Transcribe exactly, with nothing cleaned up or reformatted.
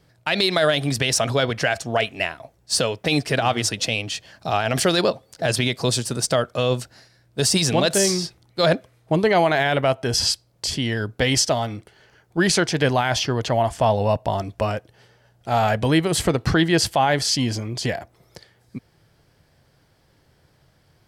I made my rankings based on who I would draft right now. So things could obviously change, uh, and I'm sure they will as we get closer to the start of the season. One Let's thing, go ahead. One thing I want to add about this tier based on research I did last year, which I want to follow up on, but uh, I believe it was for the previous five seasons. Yeah.